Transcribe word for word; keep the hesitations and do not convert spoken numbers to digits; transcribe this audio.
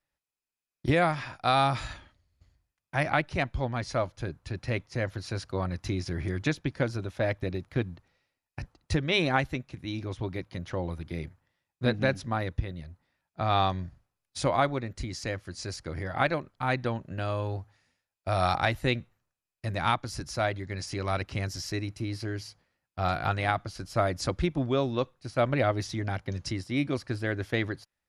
Yeah, uh, I, I can't pull myself to, to take San Francisco on a teaser here just because of the fact that it could, to me, I think the Eagles will get control of the game. That mm-hmm. That's my opinion. Um, so I wouldn't tease San Francisco here. I don't I don't know. Uh, I think in the opposite side, you're going to see a lot of Kansas City teasers uh, on the opposite side. So people will look to somebody. Obviously, you're not going to tease the Eagles because they're the favorites.